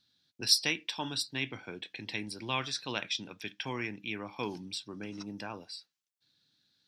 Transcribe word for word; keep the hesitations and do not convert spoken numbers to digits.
The State Thomas neighborhood contains the largest collection of Victorian-era homes remaining in Dallas.